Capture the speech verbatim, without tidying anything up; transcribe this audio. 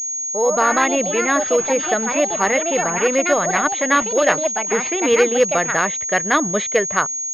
Obama ने बिना सोचे समझे भारत के बारे में जो अनाप शनाप बोला, उसे मेरे लिए बर्दाश्त करना मुश्किल था।